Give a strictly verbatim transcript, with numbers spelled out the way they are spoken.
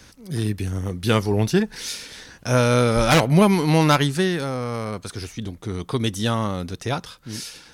Eh bien, bien volontiers. Euh, alors moi, mon arrivée, euh, parce que je suis donc euh, comédien de théâtre, mmh.